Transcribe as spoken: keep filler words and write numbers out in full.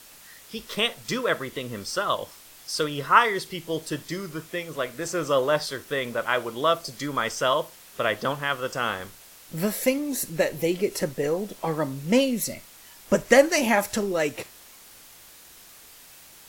he can't do everything himself. So he hires people to do the things like, this is a lesser thing that I would love to do myself, but I don't have the time. The things that they get to build are amazing. But then they have to, like,